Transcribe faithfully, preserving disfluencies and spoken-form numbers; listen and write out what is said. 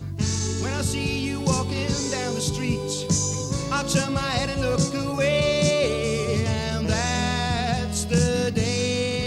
When I see you walking down the street, I'll turn my head and look away.